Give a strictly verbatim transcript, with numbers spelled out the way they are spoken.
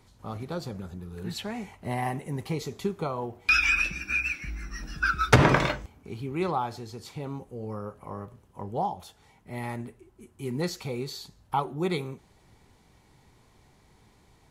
Well, he does have nothing to lose. That's right. And in the case of Tuco, he realizes it's him or, or, or Walt. And in this case, outwitting